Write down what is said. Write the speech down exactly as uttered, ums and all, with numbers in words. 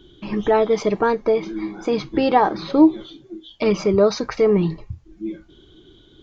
ejemplar de Cervantes se inspira su "El celoso extremeño".